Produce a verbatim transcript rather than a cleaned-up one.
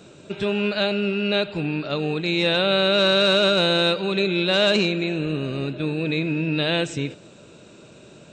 أنتم أنكم أولياء لله من دون الناس